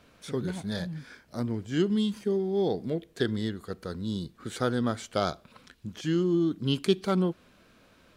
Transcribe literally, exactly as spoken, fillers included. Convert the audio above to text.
そうですね、うん、あの住民票を持って見える方に付されましたじゅうにけたの